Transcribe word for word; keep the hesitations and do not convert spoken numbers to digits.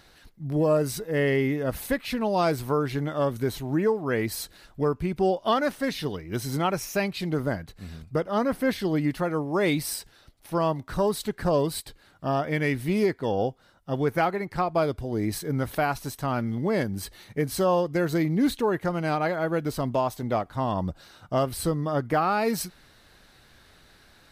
was a, a fictionalized version of this real race where people unofficially, this is not a sanctioned event, mm-hmm. but unofficially you try to race from coast to coast uh, in a vehicle uh, without getting caught by the police, and the fastest time wins. And so there's a new story coming out, I, I read this on Boston dot com, of some uh, guys